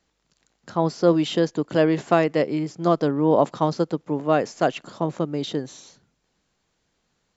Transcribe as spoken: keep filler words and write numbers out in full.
council wishes to clarify that it is not the role of council to provide such confirmations